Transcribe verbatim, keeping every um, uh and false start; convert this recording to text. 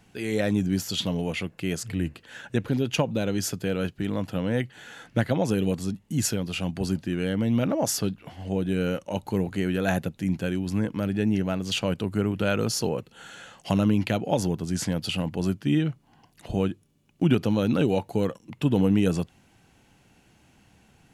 ennyit biztos nem olvasok, kész, klik. Egyébként a csapdára visszatérve egy pillanatra még, nekem azért volt az egy iszonyatosan pozitív élmény, mert nem az, hogy, hogy akkor oké, okay, ugye lehetett interjúzni, mert ugye nyilván ez a sajtókörút erről szólt, hanem inkább az volt az iszonyatosan pozitív, hogy úgy jöttem vele, hogy na jó, akkor tudom, hogy mi az a